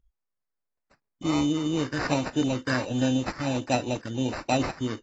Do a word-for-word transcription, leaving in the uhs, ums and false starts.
Yeah, yeah, yeah, that sounds good like that. And then it's kind of got like a little spice to it.